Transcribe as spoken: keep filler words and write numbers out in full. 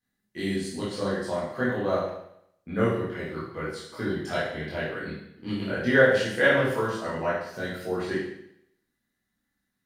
is looks like it's on crinkled up notebook paper, but it's clearly typed being typewritten. Mhm. Uh, "Dear F S U family, first, I would like to thank Forest